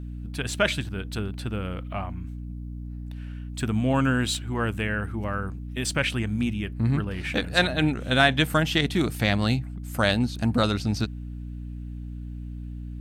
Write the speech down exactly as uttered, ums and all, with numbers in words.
to, especially to the to to the um, to the mourners who are there, who are especially immediate mm-hmm. relations. And, and and I differentiate too: family, friends, and brothers and sisters.